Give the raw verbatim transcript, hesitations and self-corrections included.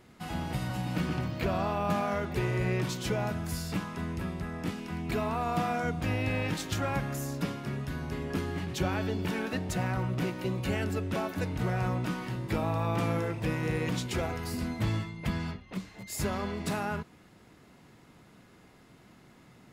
Garbage trucks, garbage trucks, driving through the town, picking cans up off the ground. Garbage trucks. Sometimes